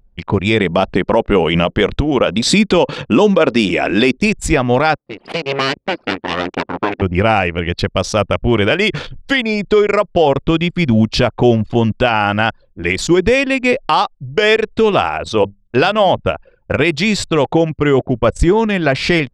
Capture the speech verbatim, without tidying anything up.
Il Corriere batte proprio in apertura di sito Lombardia. Letizia Moratti di Rai, perché c'è passata pure da lì. Finito il rapporto di fiducia con Fontana. Le sue deleghe a Bertolaso. La nota. Registro con preoccupazione la scelta